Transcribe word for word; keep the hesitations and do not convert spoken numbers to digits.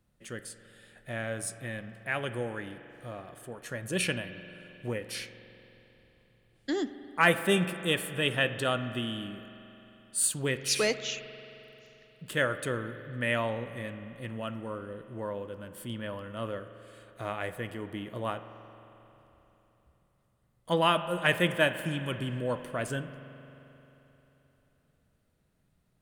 Matrix as an allegory uh, for transitioning, which mm. I think if they had done the switch, switch. character male in, in one wor- world and then female in another, uh, I think it would be a lot, a lot, I think that theme would be more present.